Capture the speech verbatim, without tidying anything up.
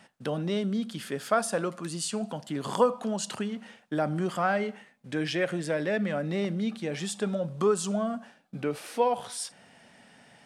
dans Néhémie qui fait face à l'opposition quand il reconstruit la muraille de Jérusalem, et un Néhémie qui a justement besoin de force